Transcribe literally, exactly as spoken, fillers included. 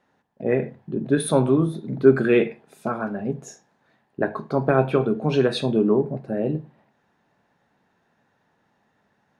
est de deux cent douze degrés Fahrenheit. La température de congélation de l'eau, quant à elle,